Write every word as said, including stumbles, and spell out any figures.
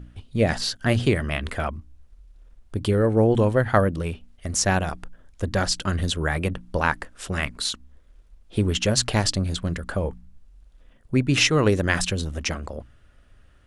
"Yes, I hear, Man-cub." Bagheera rolled over hurriedly and sat up, the dust on his ragged black flanks. He was just casting his winter coat. "We be surely the masters of the jungle."